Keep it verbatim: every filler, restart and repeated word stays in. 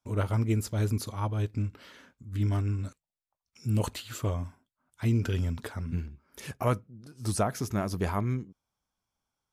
oder Herangehensweisen zu arbeiten, wie man noch tiefer eindringen kann. Aber du sagst es, ne, also wir haben